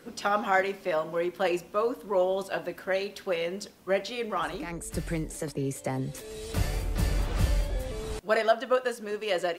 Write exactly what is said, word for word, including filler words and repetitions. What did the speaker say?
Tom Hardy film where he plays both roles of the Kray twins, Reggie and Ronnie. Gangster prince of the East End. What I loved about this movie is that